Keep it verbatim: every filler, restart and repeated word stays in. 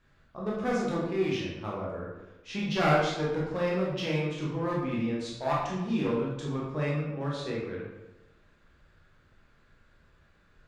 On the present occasion, however, she judged that the claim of James to her obedience ought to yield to a claim more sacred.